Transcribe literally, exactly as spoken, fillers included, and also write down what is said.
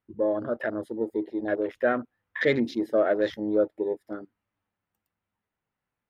با آنها تناسب فکری نداشتم، خیلی چیزها ازشون یاد گرفتم.